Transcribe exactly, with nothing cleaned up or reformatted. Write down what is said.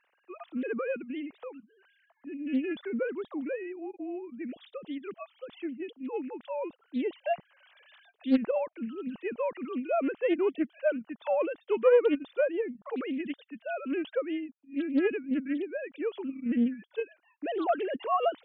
Men det började bli liksom... Nu ska vi börja gå i skolan och, och det måste ha tider att passa tjugo noll-tal. Gissa. I artonhundra, men säg då till femtiotalet, då börjar Sverige komma in i riktigt här. Nu ska vi... Nu är det, nu blir det verkligen som minuter. Men har det talas